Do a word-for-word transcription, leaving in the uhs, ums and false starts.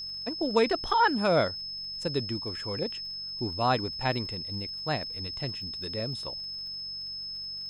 "I will wait upon her," said the Duke of Shoreditch, who vied with Paddington and Nick Clamp in attention to the damsel.